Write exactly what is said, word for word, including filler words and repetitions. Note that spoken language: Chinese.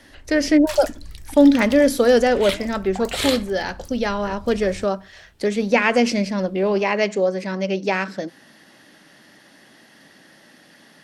就是那个风团，就是所有在我身上，比如说裤子啊、裤腰啊，或者说就是压在身上的，比如我压在桌子上那个压痕。